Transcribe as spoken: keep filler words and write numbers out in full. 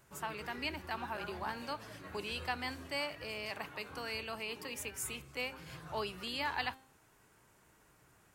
También estamos averiguando jurídicamente eh, respecto de los hechos y si existe hoy día a las